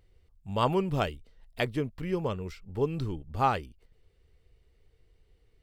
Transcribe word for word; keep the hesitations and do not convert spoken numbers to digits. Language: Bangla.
মামুন ভাই, একজন প্রিয় মানুষ, বন্ধু, ভাই